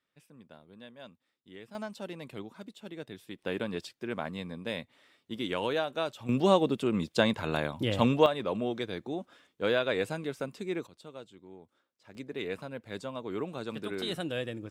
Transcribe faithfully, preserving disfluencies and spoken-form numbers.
했습니다. 왜냐하면 예산안 처리는 결국 합의 처리가 될 수 있다 이런 예측들을 많이 했는데 이게 여야가 정부하고도 좀 입장이 달라요. 예. 정부안이 넘어오게 되고 여야가 예산결산 특위를 거쳐가지고 자기들의 예산을 배정하고 이런 과정들을 쪽지 예산 넣어야 되는 거죠.